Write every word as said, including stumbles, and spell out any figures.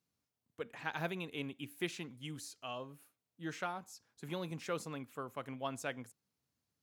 but ha- having an, an efficient use of your shots. So if you only can show something for fucking one second,